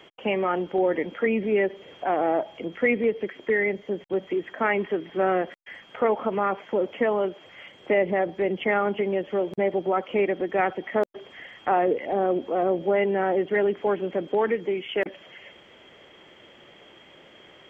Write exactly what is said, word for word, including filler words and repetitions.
came on board in previous uh, in previous experiences with these kinds of uh, pro-Hamas flotillas that have been challenging Israel's naval blockade of the Gaza coast. Uh, uh, uh, when uh, Israeli forces have boarded these ships,